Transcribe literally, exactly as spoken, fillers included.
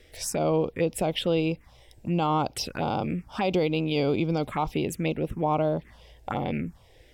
So it's actually not um, hydrating you, even though coffee is made with water. Um,